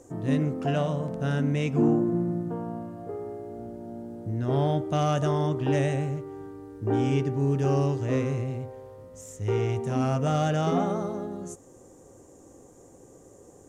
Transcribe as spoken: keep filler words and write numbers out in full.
d'une clope un mégot. Non pas d'anglais, ni de bout doré, c'est ta balade.